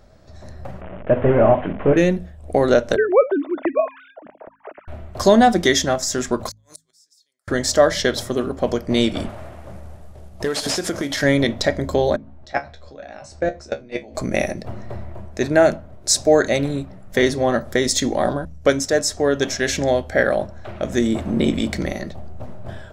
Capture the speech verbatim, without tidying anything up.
that they were often put in, or that the clone navigation officers were clones who assisted in crewing starships for the Republic Navy. They were specifically trained in technical and tactical aspects of naval command. They did not sport any Phase one or Phase two armor, but instead sported the traditional apparel of the Navy command.